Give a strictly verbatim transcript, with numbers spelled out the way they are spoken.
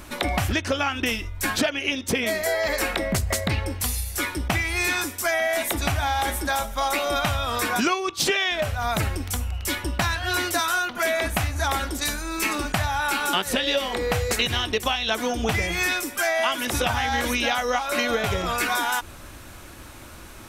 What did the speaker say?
Little Andy, Jemmy Inting. Give praise to Rastafari. Luce. And all praises unto God. I tell you, in on the boiler room with them. I'm in Sahari, we are rock the reggae.